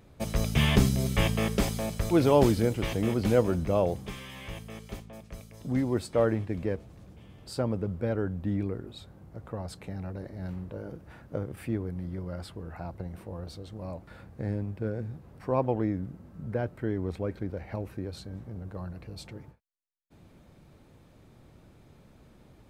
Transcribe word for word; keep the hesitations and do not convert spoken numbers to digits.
It was always interesting. It was never dull. We were starting to get some of the better dealers across Canada, and uh, a few in the U S were happening for us as well. And uh, probably that period was likely the healthiest in, in the Garnet history.